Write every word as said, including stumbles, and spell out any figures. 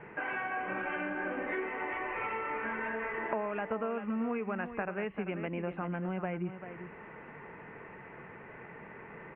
Hola a todos, muy buenas tardes y bienvenidos a una nueva edición.